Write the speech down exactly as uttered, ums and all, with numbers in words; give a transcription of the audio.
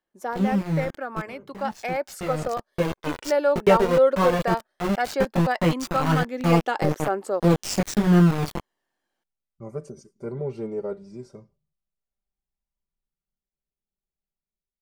जाल्यार ते प्रमाणे तुका एप्स कसो कितले लोक डावनलोड करता ताचेर तुका इनकम मागीर येता एप्सांचो. En fait, ça c'est tellement généralisé ça.